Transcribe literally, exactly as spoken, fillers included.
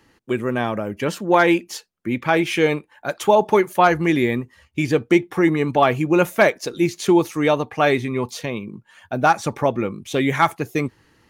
with Ronaldo. Just wait. Be patient. At twelve point five million, he's a big premium buy. He will affect at least two or three other players in your team, and that's a problem. So you have to think